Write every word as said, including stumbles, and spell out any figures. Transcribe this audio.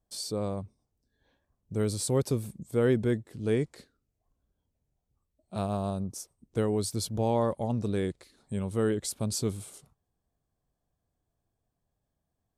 Uh, there's a sort of very big lake, and there was this bar on the lake, you know, very expensive